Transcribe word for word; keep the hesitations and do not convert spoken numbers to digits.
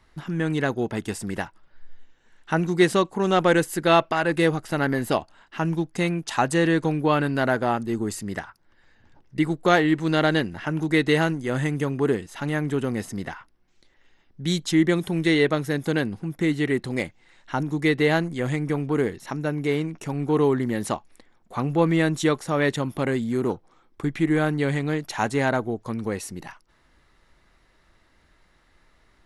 한 명이라고 밝혔습니다. 한국에서 코로나 바이러스가 빠르게 확산하면서 한국행 자제를 권고하는 나라가 늘고 있습니다. 미국과 일부 나라는 한국에 대한 여행 경보를 상향 조정했습니다. 미 질병통제예방센터는 홈페이지를 통해 한국에 대한 여행 경보를 삼 단계인 경고로 올리면서 광범위한 지역사회 전파를 이유로 불필요한 여행을 자제하라고 권고했습니다.